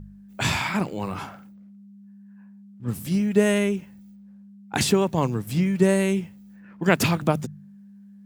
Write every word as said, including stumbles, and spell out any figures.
I don't want to. Review day. I show up on review day. We're going to talk about the